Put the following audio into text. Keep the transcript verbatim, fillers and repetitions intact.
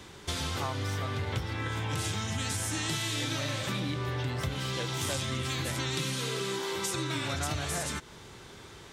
Palm Sundays. And when he, Jesus, had said these things, he went on ahead,